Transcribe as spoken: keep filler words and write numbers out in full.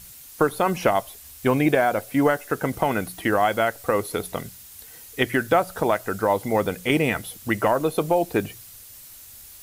For some shops, you'll need to add a few extra components to your I VAC Pro system. If your dust collector draws more than eight amps, regardless of voltage,